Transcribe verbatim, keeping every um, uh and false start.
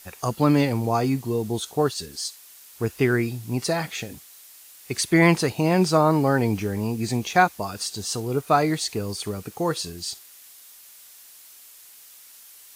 at Uplimit and Y U Global's courses, where theory meets action. Experience a hands-on learning journey using chatbots to solidify your skills throughout the courses.